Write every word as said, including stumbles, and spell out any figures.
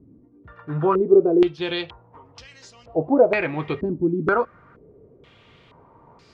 un buon libro da leggere, oppure avere molto tempo libero